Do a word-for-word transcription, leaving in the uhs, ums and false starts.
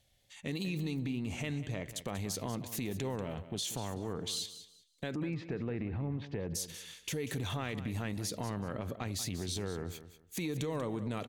An evening being henpecked by his Aunt Theodora was far worse. At least at Lady Homestead's, Trey could hide behind his armor of icy reserve. Theodora would not